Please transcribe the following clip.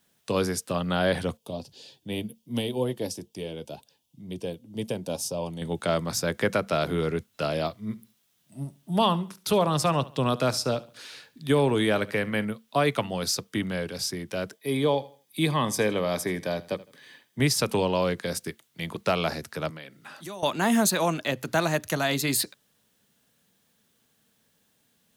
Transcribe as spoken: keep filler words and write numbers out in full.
toisistaan nämä ehdokkaat, niin me ei oikeasti tiedetä, miten, miten tässä on niin kuin käymässä ja ketä tämä hyödyttää. Ja mä oon suoraan sanottuna tässä joulun jälkeen mennyt aikamoissa pimeydessä siitä, että ei ole ihan selvää siitä, että missä tuolla oikeasti niin kuin tällä hetkellä mennään. Joo, näinhän se on, että tällä hetkellä ei siis